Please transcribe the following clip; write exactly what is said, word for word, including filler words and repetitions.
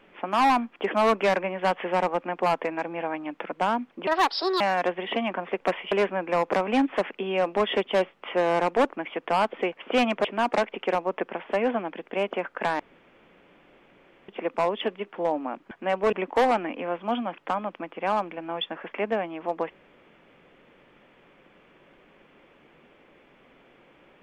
технологии организации заработной платы и нормирования труда, разрешение конфликта полезны для управленцев и большая часть работных ситуаций. Все они на практике работы профсоюза на предприятиях края. Получат дипломы, наиболее опубликованы и, возможно, станут материалом для научных исследований в области